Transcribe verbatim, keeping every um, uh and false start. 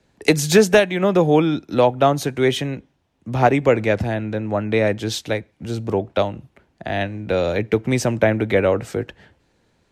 It's just that, you know, the whole lockdown situation bhari pad gaya tha, and then one day I just like just broke down, and uh, it took me some time to get out of it.